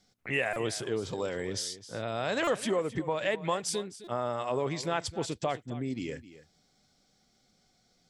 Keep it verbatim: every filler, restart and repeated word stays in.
Yeah, it was yeah, it, was, it was hilarious. hilarious. Uh, and there were a few other people. Ed Munson, uh, although he's not supposed to talk to the media.